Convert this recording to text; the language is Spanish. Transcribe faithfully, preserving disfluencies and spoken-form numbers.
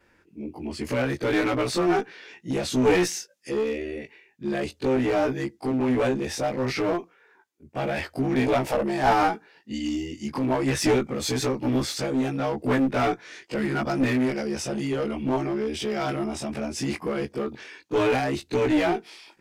como si fuera la historia de una persona, y a su vez eh, la historia de cómo iba el desarrollo para descubrir la enfermedad y, y cómo había sido el proceso, cómo se habían dado cuenta que había una pandemia, que había salido, los monos que llegaron a San Francisco, esto, toda la historia